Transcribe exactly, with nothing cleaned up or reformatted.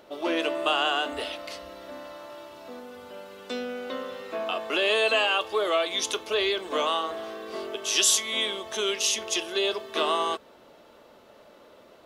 weight of my neck. I bled out where I used to play and run, just so you could shoot your little gun.